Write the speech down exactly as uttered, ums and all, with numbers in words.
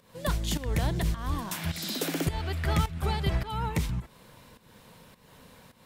not short on ash. Debit card, credit card.